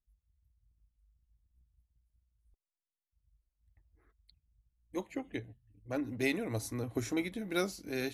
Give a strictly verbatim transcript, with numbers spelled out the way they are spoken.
Yok yok ya. Ben beğeniyorum aslında. Hoşuma gidiyor. Biraz e,